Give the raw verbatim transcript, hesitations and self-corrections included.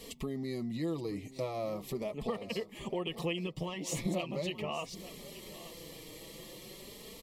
premium yearly uh, for that place. Or to clean the place. That's how much it costs.